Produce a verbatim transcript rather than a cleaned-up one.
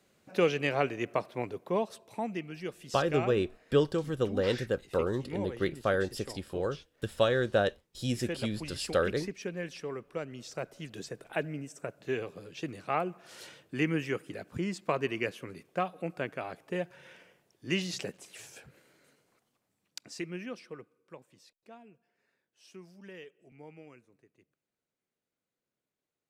By the way, built over the land that burned in the Great Fire in sixty-four, the fire that he's accused of starting, les mesures qu'il a prises par délégation de l'État ont un caractère législatif. Ces mesures sur le plan fiscal se voulaient, au moment où elles ont été